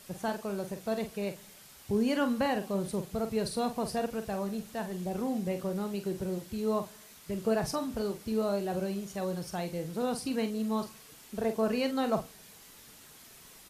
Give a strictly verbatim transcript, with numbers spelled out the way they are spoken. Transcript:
conversar con los sectores que pudieron ver con sus propios ojos ser protagonistas del derrumbe económico y productivo, del corazón productivo de la provincia de Buenos Aires. Nosotros sí venimos recorriendo los